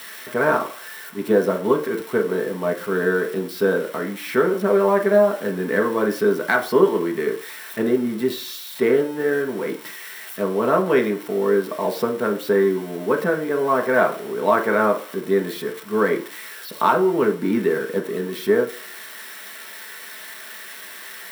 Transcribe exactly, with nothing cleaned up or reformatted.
it out. Because I've looked at equipment in my career and said, are you sure that's how we like it out? And then everybody says, absolutely we do. And then you just stand there and wait. And what I'm waiting for is I'll sometimes say, well, what time are you going to lock it out? Well, we lock it out at the end of shift. Great. So I would want to be there at the end of shift.